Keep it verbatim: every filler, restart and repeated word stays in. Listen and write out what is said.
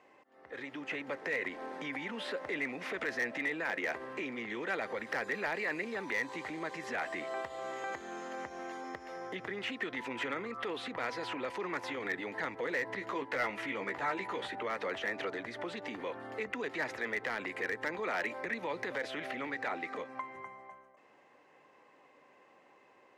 Riduce i batteri, i virus e le muffe presenti nell'aria e migliora la qualità dell'aria negli ambienti climatizzati. Il principio di funzionamento si basa sulla formazione di un campo elettrico tra un filo metallico situato al centro del dispositivo e due piastre metalliche rettangolari rivolte verso il filo metallico.